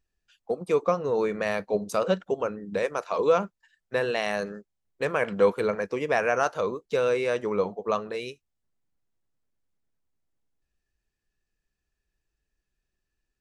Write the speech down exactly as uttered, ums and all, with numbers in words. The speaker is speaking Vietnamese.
cũng chưa có người mà cùng sở thích của mình để mà thử á, nên là nếu mà được thì lần này tôi với bà ra đó thử chơi ờ, dù lượn một lần đi.